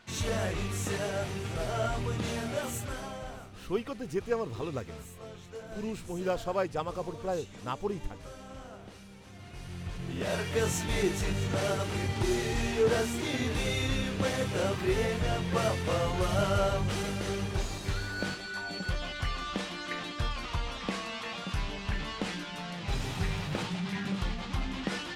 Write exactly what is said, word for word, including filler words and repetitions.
সৈকতে যেতে আমার ভালো লাগে না। পুরুষ মহিলা সবাই জামা কাপড় প্রায় না পরেই থাকে।